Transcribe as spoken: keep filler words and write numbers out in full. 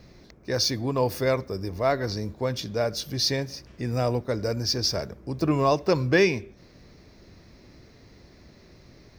que assegura a oferta de vagas em quantidade suficiente e na localidade necessária. O tribunal também